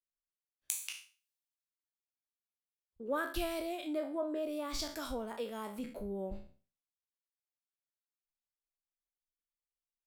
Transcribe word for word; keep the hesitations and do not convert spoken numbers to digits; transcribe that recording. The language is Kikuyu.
Wakerĩ nĩguo mĩĩrĩ ya Shakahola ĩgathikwo